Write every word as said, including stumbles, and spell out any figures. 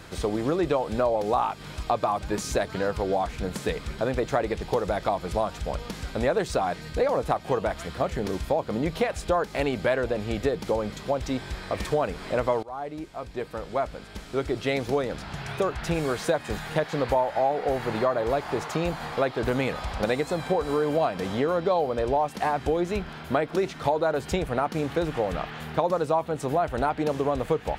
So we really don't know a lot about this secondary for Washington State. I think they try to get the quarterback off his launch point. On the other side, they got one of the top quarterbacks in the country in Luke Falk. I mean, you can't start any better than he did, going twenty of twenty, and a variety of different weapons. You look at James Williams, thirteen receptions, catching the ball all over the yard. I like this team. I like their demeanor. And I think it's important to rewind. A year ago, when they lost at Boise, Mike Leach called out his team for not being physical enough, called out his offensive line for not being able to run the football.